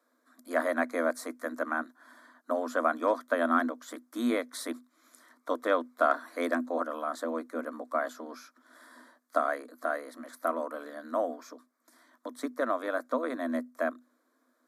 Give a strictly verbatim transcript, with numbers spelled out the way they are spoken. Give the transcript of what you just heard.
ja he näkevät sitten tämän nousevan johtajan ainoaksi tieksi toteuttaa heidän kohdallaan se oikeudenmukaisuus tai, tai esimerkiksi taloudellinen nousu. Mutta sitten on vielä toinen, että